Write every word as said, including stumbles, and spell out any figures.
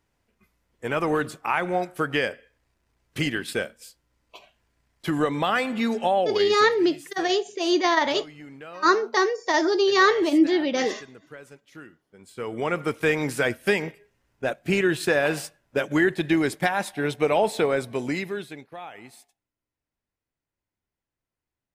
In other words, I won't forget, Peter says, to remind you always so you know in the present truth. And so one of the things I think that Peter says that we're to do as pastors, but also as believers in Christ,